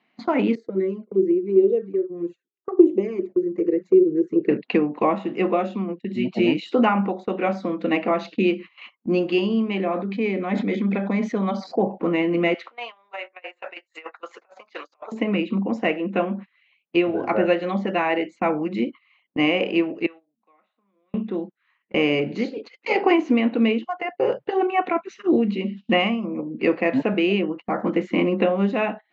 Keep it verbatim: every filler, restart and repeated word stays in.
Só isso, né, inclusive eu já vi alguns alguns médicos integrativos, assim, que eu que eu gosto eu gosto muito de de Uhum. estudar um pouco sobre o assunto, né, que eu acho que ninguém melhor do que nós mesmos para conhecer o nosso corpo, né, nem médico nenhum vai vai saber dizer o que você está sentindo, só você mesmo consegue. Então, eu, Verdade. apesar de não ser da área de saúde, né, eu eu gosto muito, eh, de de ter conhecimento mesmo até pe pela minha própria saúde, né, eu eu quero Hum. saber o que está acontecendo, então eu já